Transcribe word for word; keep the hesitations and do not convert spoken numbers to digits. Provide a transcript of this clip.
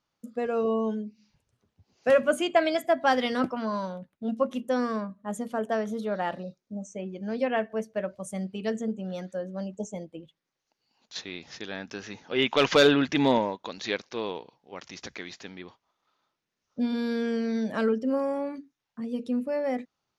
Pero pero, pues sí, también está padre, ¿no? Como un poquito hace falta a veces llorarle, no sé, y no llorar, pues, pero, pues, sentir el sentimiento, es bonito sentir. Sí, sí, la neta sí. Oye, ¿y cuál fue el último concierto o artista que viste en vivo? Mm, al último, ay, ¿a quién fui a ver?